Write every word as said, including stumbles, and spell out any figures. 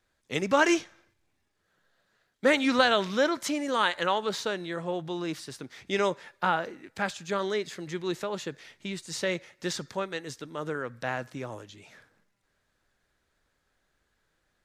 Anybody? Man, you let a little teeny lie, and all of a sudden, your whole belief system. You know, uh, Pastor John Leach from Jubilee Fellowship, he used to say, disappointment is the mother of bad theology.